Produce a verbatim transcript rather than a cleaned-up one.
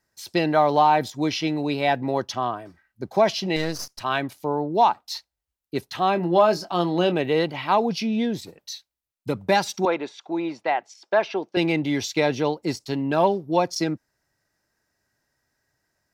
spend our lives wishing we had more time. The question is, time for what? If time was unlimited, how would you use it? The best way to squeeze that special thing into your schedule is to know what's important.